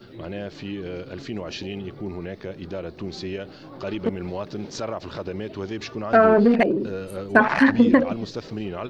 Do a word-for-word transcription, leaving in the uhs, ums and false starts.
معناها في ألفين وعشرين يكون هناك إدارة تونسية قريبة من المواطن، تسرع في الخدمات، وهذا باش يكون عنده وقت كبير على المستثمرين على